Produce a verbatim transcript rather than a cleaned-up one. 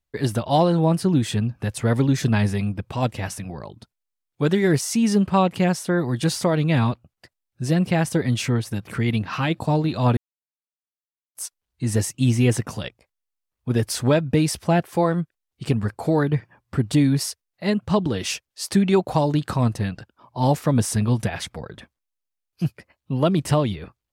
is the all-in-one solution that's revolutionizing the podcasting world. Whether you're a seasoned podcaster or just starting out, Zencastr ensures that creating high-quality audio is as easy as a click. With its web-based platform, you can record, produce, and publish studio-quality content all from a single dashboard. Let me tell you,